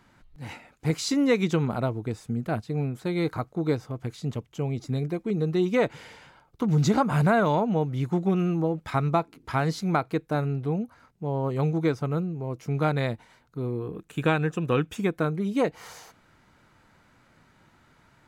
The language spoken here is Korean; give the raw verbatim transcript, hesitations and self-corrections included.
네, 백신 얘기 좀 알아보겠습니다. 지금 세계 각국에서 백신 접종이 진행되고 있는데 이게 또 문제가 많아요. 뭐 미국은 뭐 반박 반씩 맞겠다는 등, 뭐 영국에서는 뭐 중간에 그 기간을 좀 넓히겠다는 등 이게